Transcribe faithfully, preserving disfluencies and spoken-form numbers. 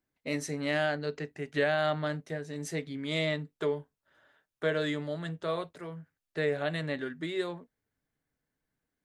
enseñándote, te llaman, te hacen seguimiento, pero de un momento a otro te dejan en el olvido